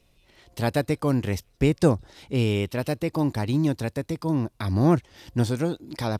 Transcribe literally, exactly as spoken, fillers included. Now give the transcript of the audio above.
Trátate con respeto, eh, trátate con cariño, trátate con amor. Nosotros, cada